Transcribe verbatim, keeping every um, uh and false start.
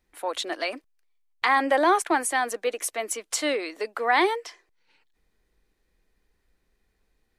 fortunately. And the last one sounds a bit expensive too. The Grand?